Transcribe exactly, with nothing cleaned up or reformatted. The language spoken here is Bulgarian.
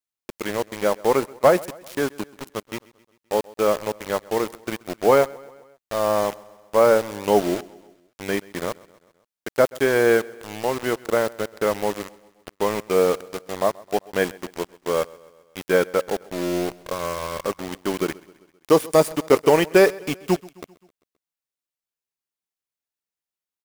при Нотингъм Форест. двайсет и шест допуснати от Нотингъм Форест за три двубоя. А, това е много, наистина. Така че, може би в крайна сметка може спокойно да, да сме малко по-смели тук в а, идеята около ъгловите удари. То се отнася до картоните и тук